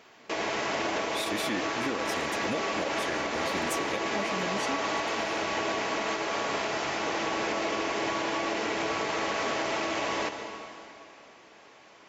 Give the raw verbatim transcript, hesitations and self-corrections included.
时事热线节目，我是林俊杰，我是林生。